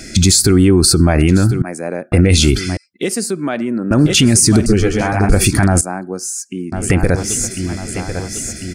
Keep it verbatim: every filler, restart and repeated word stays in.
destruiu o submarino, mas era emergir. Esse submarino não Esse tinha submarino sido projetado para ficar nas águas e nas temperaturas.